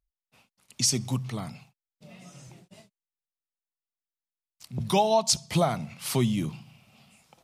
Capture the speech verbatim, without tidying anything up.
is a good plan. God's plan for you